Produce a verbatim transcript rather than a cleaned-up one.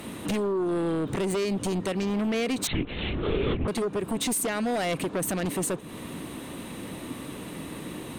più presenti in termini numerici. Il motivo per cui ci siamo è che questa manifestazione